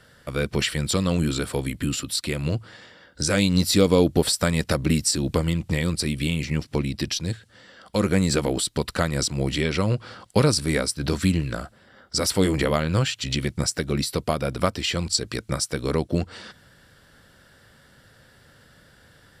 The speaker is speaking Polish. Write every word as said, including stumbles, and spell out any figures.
poświęconą Józefowi Piłsudskiemu, zainicjował powstanie tablicy upamiętniającej więźniów politycznych, organizował spotkania z młodzieżą oraz wyjazdy do Wilna. Za swoją działalność dziewiętnastego listopada dwa tysiące piętnastego roku